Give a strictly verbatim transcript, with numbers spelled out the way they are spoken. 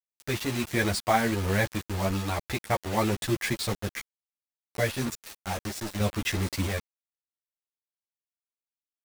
especially if you're an aspiring rep, if you want to pick up one or two tricks of the tr questions, uh, this is the opportunity here.